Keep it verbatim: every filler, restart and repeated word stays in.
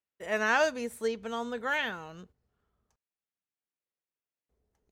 and I would be sleeping on the ground.